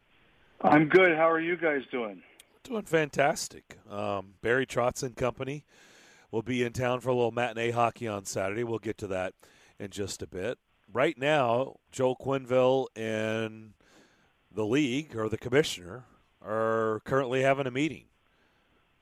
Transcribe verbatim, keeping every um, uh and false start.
I'm good. How are you guys doing? Doing fantastic. Um, Barry Trotz and company will be in town for a little matinee hockey on Saturday. We'll get to that in just a bit. Right now, Joel Quenneville and the league, or the commissioner, are currently having a meeting.